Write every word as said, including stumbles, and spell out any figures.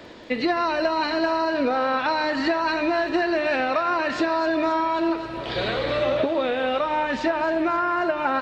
رجال أهل المعزة مثل راس المال وراس المال